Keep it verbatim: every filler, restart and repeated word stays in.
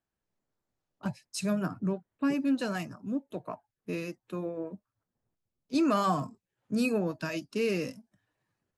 あ、違うな。ろっぱいぶんじゃないな。もっとか。えっと、今、に合炊いて、